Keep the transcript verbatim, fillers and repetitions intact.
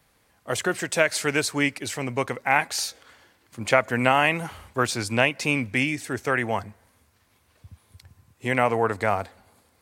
Our scripture text for this week is from the book of Acts, from chapter nine, verses nineteen b through thirty-one. Hear now the word of God.